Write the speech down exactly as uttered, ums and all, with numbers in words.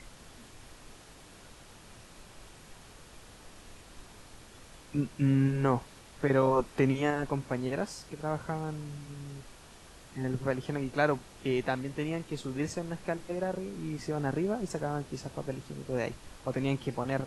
N- No, pero tenía compañeras que trabajaban en el papel higiénico y claro, eh, también tenían que subirse a una escalera arri- y se iban arriba y sacaban quizás papel higiénico de ahí. O tenían que poner